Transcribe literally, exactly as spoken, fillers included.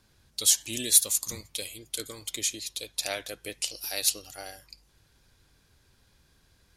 Das Spiel ist aufgrund der Hintergrundgeschichte Teil der Battle Isle-Reihe.